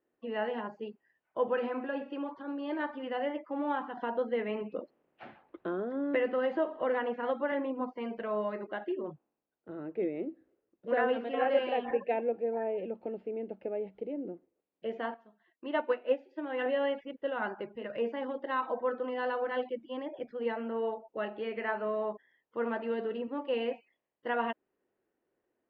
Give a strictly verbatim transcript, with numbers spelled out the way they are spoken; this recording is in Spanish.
actividades así. O, por ejemplo, hicimos también actividades como azafatos de eventos. Ah. Pero todo eso organizado por el mismo centro educativo. Ah, qué bien. O sea, una manera de, de practicar lo que va, los conocimientos que vais adquiriendo. Exacto. Mira, pues eso se me había olvidado decírtelo antes, pero esa es otra oportunidad laboral que tienes estudiando cualquier grado formativo de turismo, que es trabajar